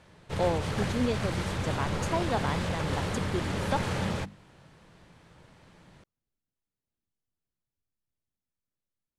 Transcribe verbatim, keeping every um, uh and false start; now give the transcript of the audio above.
어, 그 중에서도 진짜 맛 차이가 많이 나는 맛집들이 있어?